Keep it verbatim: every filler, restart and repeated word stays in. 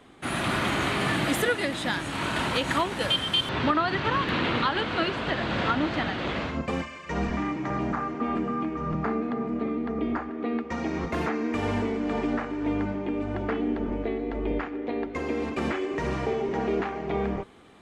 ඉස්සර ගල්ෂාන් ඒ කවුද? මොනවද කරන්නේ? අලුත්ම විස්තර අනු channel එකේ.